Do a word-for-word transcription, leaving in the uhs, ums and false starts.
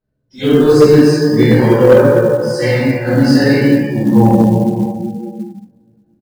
Theodosius did, however, send emissaries to Rome.